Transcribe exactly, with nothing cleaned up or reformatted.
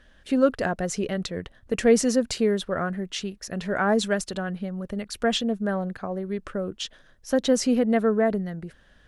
She looked up as he entered. The traces of tears were on her cheeks, and her eyes rested on him with an expression of melancholy reproach, such as he had never read in them before.